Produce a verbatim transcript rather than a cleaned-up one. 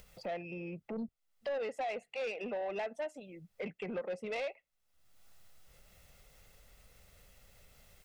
O sea, el punto de esa es que lo lanzas y el que lo recibe